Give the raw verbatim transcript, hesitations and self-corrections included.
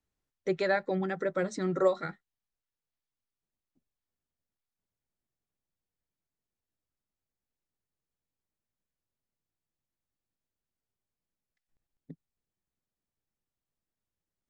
te queda como una preparación roja.